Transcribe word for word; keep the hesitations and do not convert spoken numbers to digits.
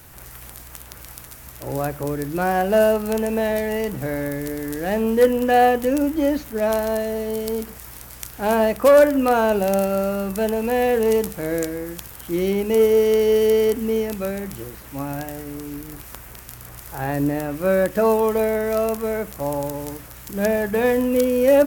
Oh, I courted my love and I married her, and didn't I do just right? I courted my love and I married her, she made me a Burgess wife. I never told her of her fault, nor durned me a